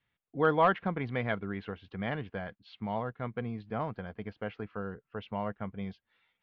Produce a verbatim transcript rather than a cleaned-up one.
where large companies may have the resources to manage that, smaller companies don't. And I think especially for, for smaller companies,